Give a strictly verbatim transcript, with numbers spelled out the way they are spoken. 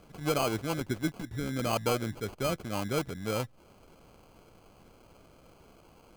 that I was wondering, because this is something that I don't suspect, and I know that